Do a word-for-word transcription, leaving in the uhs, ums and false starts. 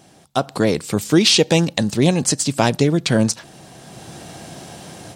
Upgrade for free shipping and three sixty-five day returns.